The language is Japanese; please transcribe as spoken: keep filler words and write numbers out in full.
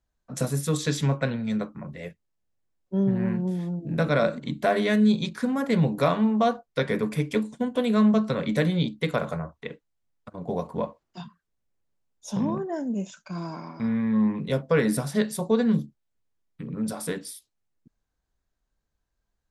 挫折をしてしまった人間だったので、ううん、だからん。イタリアに行くまでも頑張ったけど、結局本当に頑張ったのはイタリアに行ってからかなって、あの語学は。あ、そそうの、なんですうか。ん、やっぱり挫折、そこでのうん挫折